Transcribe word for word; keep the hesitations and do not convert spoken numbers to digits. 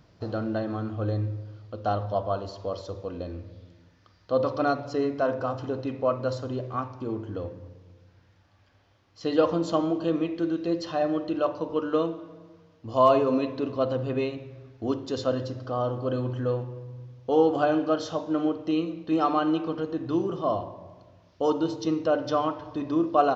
দণ্ডায়মান হলেন ও তার কপাল স্পর্শ করলেন। ততক্ষণাৎ সে তার গাফিলতির পর্দা সরিয়ে আঁতকে উঠল। সে যখন সম্মুখে মৃত্যুদূতের ছায়ামূর্তি লক্ষ্য করল, ভয় ও মৃত্যুর কথা ভেবে উচ্চ স্বরে চিৎকার করে উঠল, ও ভয়ঙ্কর স্বপ্নমূর্তি, তুই আমার নিকট হতে দূর হ। ও দুশ্চিন্তার জট, তুই দূর পালা।